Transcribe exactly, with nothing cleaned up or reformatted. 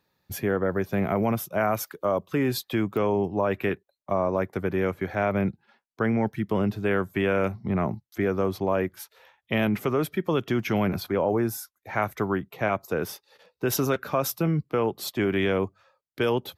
here of everything. I want to ask, uh, please do go like it, uh, like the video if you haven't. Bring more people into there via, you know, via those likes. And for those people that do join us, we always have to recap this. This is a custom built studio built